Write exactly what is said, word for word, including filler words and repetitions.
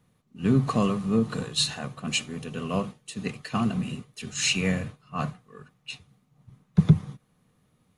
Blue-collar workers have contributed a lot to the economy through sheer hard work.